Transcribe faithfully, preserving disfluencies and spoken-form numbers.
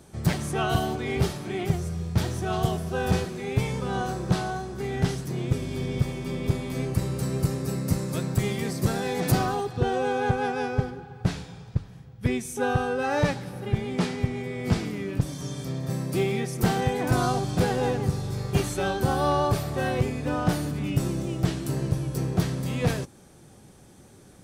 Ek sal nie vrees, ek sal vir niemand bang wees nie, want U is my helper, wie sal ek vrees? U is my helper, U sal altyd aan